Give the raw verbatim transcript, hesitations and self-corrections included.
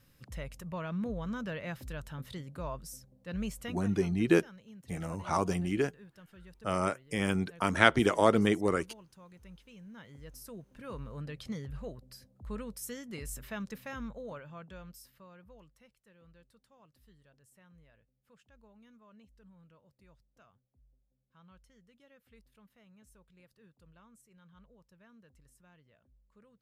Täckt bara månader efter att han frigavs. Den misstänkta when they need it, you know, how they need it. Uh, and I'm happy to automate what I can. Våldtagit en kvinna i ett soprum under knivhot. Koroutsidis, femtiofem år, har dömts för våldtäkter under totalt fyra decennier. Första gången var nittonhundraåttioåtta. Han har tidigare flytt från fängelse och levt utomlands innan han återvände till Sverige. Korout